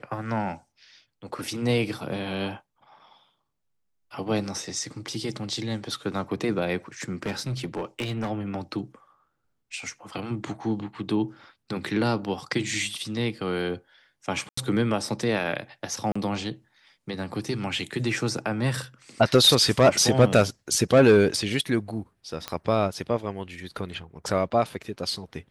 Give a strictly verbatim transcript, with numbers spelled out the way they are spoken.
Oh non. Donc au vinaigre. euh, Ah ouais, non, c'est c'est compliqué ton dilemme parce que d'un côté, bah écoute, je suis une personne qui boit énormément d'eau. Genre, je bois vraiment beaucoup, beaucoup d'eau. Donc là, boire que du jus de vinaigre, euh, enfin, je pense que même ma santé, elle, elle sera en danger. Mais d'un côté, manger que des choses amères, Attention, c'est pas, c'est pas franchement, ta, euh, c'est pas le, c'est juste le goût. Ça sera pas, c'est pas vraiment du jus de cornichon. Donc ça va pas affecter ta santé.